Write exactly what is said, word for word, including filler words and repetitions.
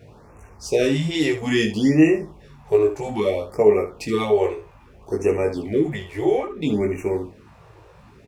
sayi e gure diine hono Touba Kaolack Tivaouane ko jamaji mawɗi joɗɗi woni toon